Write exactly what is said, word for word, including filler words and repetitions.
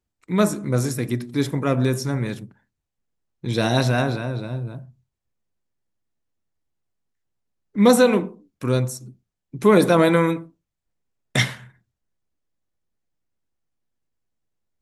Mas, mas isto aqui tu podias comprar bilhetes na mesma. Já, já, já, já, já. Mas eu não. Pronto. Pois, também não.